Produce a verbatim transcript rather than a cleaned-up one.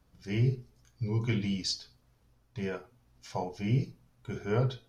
W nur geleast. Der VW gehört